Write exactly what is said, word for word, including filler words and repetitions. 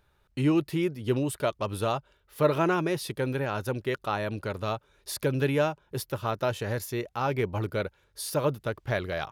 यूथियदेमूस का कब्ज़ा फ़रग़ना में सिकंदर आज़म के क़ायम करदा सिकंदरिया इस्तिख़ाता शहर से आगे बढ़कर सग़द तक फैल गया।